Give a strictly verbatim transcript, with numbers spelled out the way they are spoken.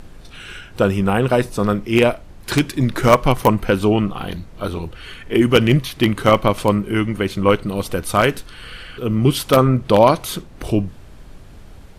dann hineinreißt, sondern er tritt in Körper von Personen ein. Also er übernimmt den Körper von irgendwelchen Leuten aus der Zeit, muss dann dort probieren,